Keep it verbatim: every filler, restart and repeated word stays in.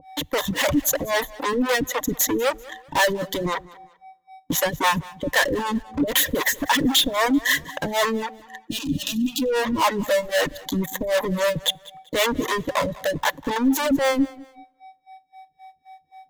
T Also der, ich sag mal, dicker Netflix anschauen, ähm, die Video haben wir die Folge wird, denke ich, auch dann aktualisieren.